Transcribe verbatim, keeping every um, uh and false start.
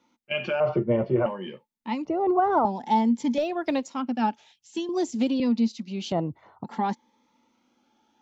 Fantastic, Nancy. How are you? I'm doing well. And today we're going to talk about seamless video distribution across